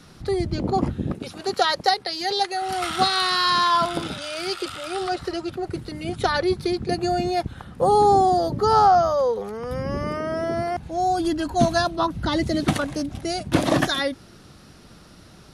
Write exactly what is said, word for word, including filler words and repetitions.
तो ये देखो इसमें तो चार चार टायर लगे हुए हैं। वाव, ये कितनी मस्त, देखो इसमें कितनी सारी सीट लगी हुई है। ओ गो, ओ ये देखो हो गया बॉक्स खाली, चले तो कर देते साइड।